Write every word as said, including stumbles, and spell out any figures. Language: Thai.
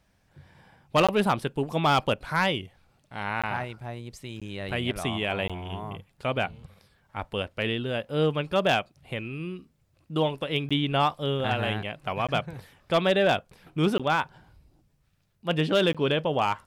วันรอบที่สามเสร็จปุ๊บก็มาเปิดไพ่อ่าไพ่ไพ่ยี่สิบสี่อะไรไพ่ยี่สิบสี่อะไรอย่างงี้ก็แบบอ่ะเปิดไปเรื่อยๆเออมันก็แบบเห็นดวงตัวเองดีเนาะเอออะไรเงี้ยแต่ว่าแบบก็ไม่ได้แบบรู้สึกว่ามันจะช่วยเลยกูได้ปะวะ